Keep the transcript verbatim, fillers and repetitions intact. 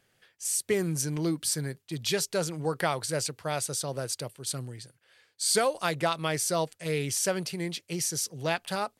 spins and loops, and it, it just doesn't work out because it has to process all that stuff for some reason. So I got myself a seventeen inch Asus laptop,